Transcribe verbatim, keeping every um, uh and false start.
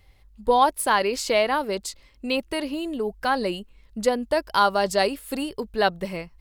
ਬਹੁਤ ਸਾਰੇ ਸ਼ਹਿਰਾਂ ਵਿੱਚ ਨੇਤਰਹੀਣ ਲੋਕਾਂ ਲਈ ਜਨਤਕ ਆਵਾਜਾਈ ਫ੍ਰੀ ਉਪਲਬਧ ਹੈ।